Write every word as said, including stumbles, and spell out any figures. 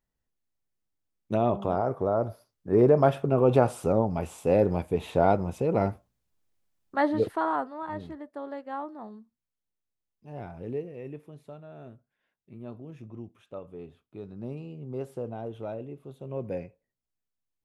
Não, claro, claro. Ele é mais pro negócio de ação, mais sério, mais fechado, mas sei lá. Mas deixa eu te Eu- falar, não acho Hum. ele tão legal, não. É, ele, ele funciona em alguns grupos, talvez, porque nem Mercenários lá ele funcionou bem.